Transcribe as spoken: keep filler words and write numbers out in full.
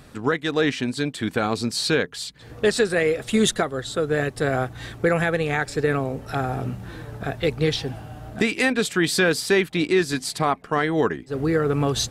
regulations in two thousand six. This is a fuse cover so that uh, we don't have any accidental um, uh, ignition. The industry says safety is its top priority. We are the most